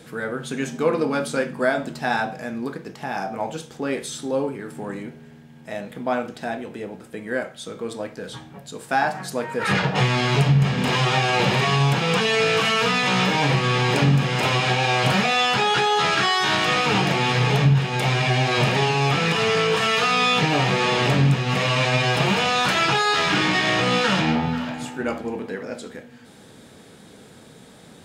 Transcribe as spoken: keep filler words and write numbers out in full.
forever. So just go to the website, grab the tab, and look at the tab, and I'll just play it slow here for you, and combine with the tab, you'll be able to figure out. So it goes like this. So fast, it's like this. I screwed up a little bit there, but that's okay.